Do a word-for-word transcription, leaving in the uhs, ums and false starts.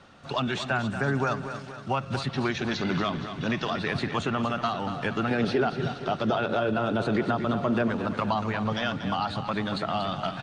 To understand very well what the situation is on the ground. Ganito kasi ang sitwasyon ng mga tao, eto na ngayon sila. Kakada, uh, na, nasa gitna pa ng pandemya, walang trabaho yung mga yan, maasa pa rin yan sa... Uh,